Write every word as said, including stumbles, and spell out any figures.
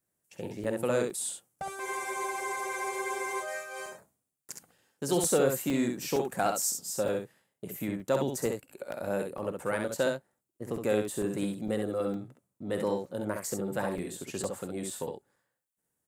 Change the envelopes. There's also a few shortcuts, so if you double tick uh, on a parameter, it'll go to the minimum, middle and maximum values, which is often useful.